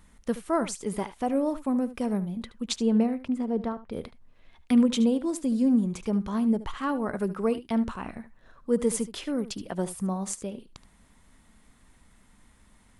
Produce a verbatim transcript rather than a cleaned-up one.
The first is that federal form of government which the Americans have adopted, and which enables the Union to combine the power of a great empire with the security of a small state.